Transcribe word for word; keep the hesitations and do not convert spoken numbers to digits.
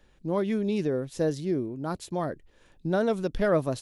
Nor you neither, says you, not smart. None of the pair of us